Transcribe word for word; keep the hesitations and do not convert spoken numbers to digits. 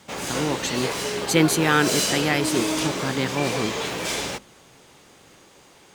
luokseni sen sijaan, että jäisi Trocaderoon.